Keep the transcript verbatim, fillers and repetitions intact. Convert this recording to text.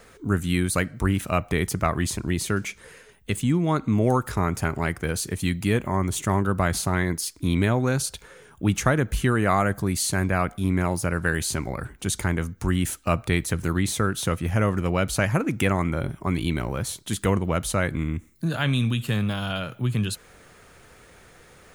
reviews, like brief updates about recent research. If you want more content like this, if you get on the Stronger by Science email list, we try to periodically send out emails that are very similar, just kind of brief updates of the research. So if you head over to the website, how do they get on the on the email list? Just go to the website and... I mean, we can uh, we can just